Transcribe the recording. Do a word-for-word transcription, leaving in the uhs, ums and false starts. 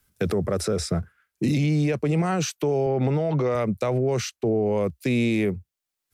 этого процесса. И я понимаю, что много того, что ты